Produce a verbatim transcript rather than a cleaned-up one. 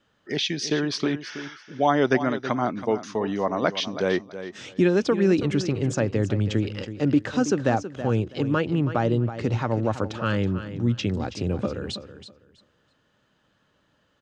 issues seriously, why are they going to come out and vote for you on election day? You know, that's a really interesting insight there, Dimitri. And because of that point, it might mean Biden could have a rougher time reaching Latino voters.